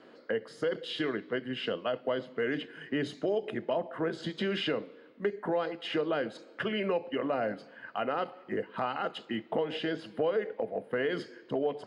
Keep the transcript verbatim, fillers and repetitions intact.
except she repent, you shall likewise perish. He spoke about restitution. Make right your lives, clean up your lives, and have a heart, a conscience void of offense towards